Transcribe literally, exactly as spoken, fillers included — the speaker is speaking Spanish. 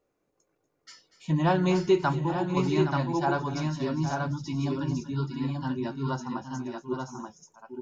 Generalmente tampoco podían realizar agonizaciones, no tenían permitido tener candidaturas a magistratura,